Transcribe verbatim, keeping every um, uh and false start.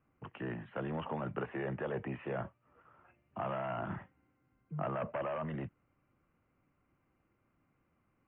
porque salimos con el presidente a Leticia a la, a la parada militar.